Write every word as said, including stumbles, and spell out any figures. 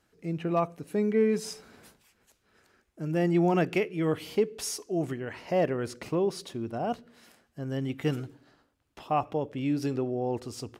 Interlock the fingers. And then you want to get your hips over your head or as close to that. And then you can pop up using the wall to support.